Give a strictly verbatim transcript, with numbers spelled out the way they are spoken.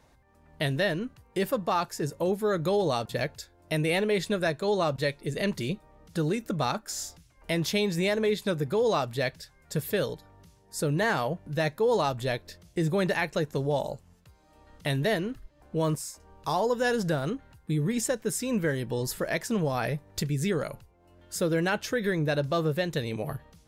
And then, if a box is over a goal object, and the animation of that goal object is empty, delete the box, and change the animation of the goal object to filled. So now, that goal object is going to act like the wall. And then, once all of that is done, we reset the scene variables for X and Y to be zero. So they're not triggering that above event anymore.